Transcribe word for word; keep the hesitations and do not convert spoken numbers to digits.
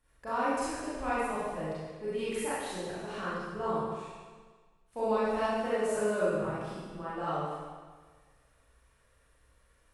Guy took the prize offered, with the exception of the hand of Blanche. For my fair Phyllis alone I keep my love.